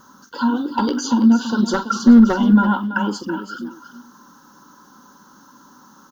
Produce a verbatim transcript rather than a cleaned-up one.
Karl Alexander von Sachsen-Weimar-Eisenach.